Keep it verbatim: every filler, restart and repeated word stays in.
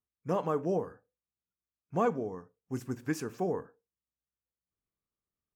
Not my war. My war was with Visser four.